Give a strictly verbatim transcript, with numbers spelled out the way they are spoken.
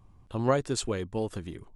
Come right this way, both of you.